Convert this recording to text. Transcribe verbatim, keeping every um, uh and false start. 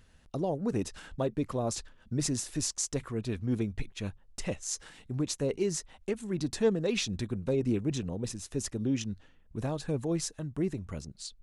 Along with it might be classed Missus Fisk's decorative moving picture Tess, in which there is every determination to convey the original Missus Fisk illusion without her voice and breathing presence.